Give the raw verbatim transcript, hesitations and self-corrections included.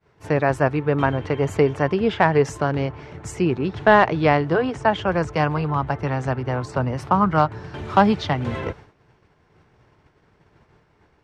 رضوی به مناطق سیل‌زده شهرستان سیریک و یلدای سرشار از گرمای محبت رضوی در استان اصفهان را خواهید شنید.